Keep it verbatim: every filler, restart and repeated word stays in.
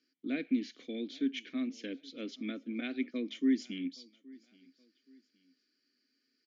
Leibniz called such concepts as mathematical truisms.